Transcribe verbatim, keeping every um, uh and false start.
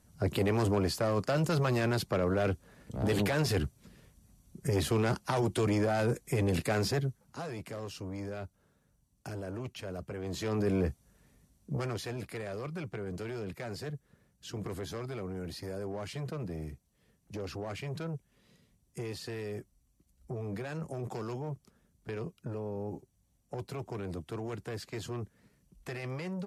a quien hemos molestado tantas mañanas para hablar Ay. del cáncer. Es una autoridad en el cáncer, ha dedicado su vida a la lucha, a la prevención del... Bueno, es el creador del Preventorio del Cáncer, es un profesor de la Universidad de Washington, de George Washington, es eh, un gran oncólogo, pero lo otro con el doctor Huerta es que es un tremendo